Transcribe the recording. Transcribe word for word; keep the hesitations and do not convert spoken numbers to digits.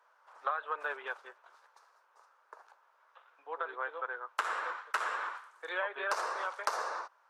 last बंदा है भैया से बोट रिवाइव करेगा रिवाइव दे रहा हूं यहां पे